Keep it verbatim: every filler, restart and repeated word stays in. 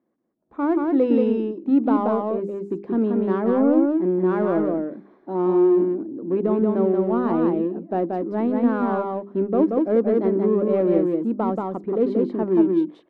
Partly, T-bow is becoming narrower and narrower. Um, we don't know why, but right now, in both urban and rural areas, T-bow's population coverage